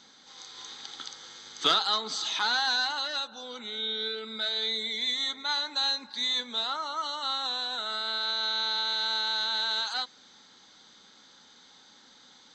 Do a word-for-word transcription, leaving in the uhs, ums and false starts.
فأصحاب الميمنة ما